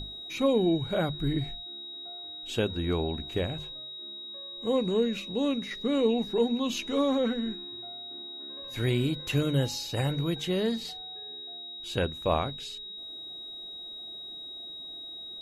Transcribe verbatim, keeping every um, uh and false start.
"So happy," said the old cat. "A nice lunch fell from the sky." "Three tuna sandwiches?" said Fox.